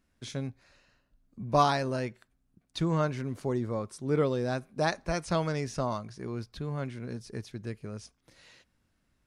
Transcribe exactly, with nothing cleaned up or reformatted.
by like two hundred forty votes. Literally, that that that's how many songs. It was two hundred. It's it's ridiculous.